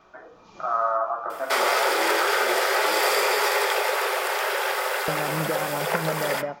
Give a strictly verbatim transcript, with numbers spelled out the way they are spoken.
uh, ototnya jangan langsung mendadak